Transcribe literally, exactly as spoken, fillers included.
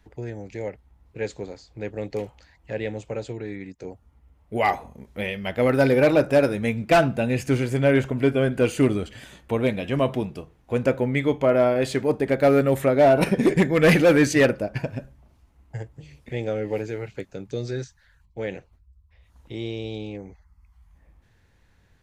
Podríamos llevar tres cosas. De pronto, ¿qué haríamos para sobrevivir y todo? ¡Wow! Eh, me acabas de alegrar la tarde. Me encantan estos escenarios completamente absurdos. Pues venga, yo me apunto. Cuenta conmigo para ese bote que acabo de naufragar en una isla desierta. Venga, me parece perfecto. Entonces, bueno, y